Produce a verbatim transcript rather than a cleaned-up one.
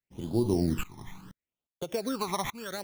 и года лучшего. Каковы возрастные рамки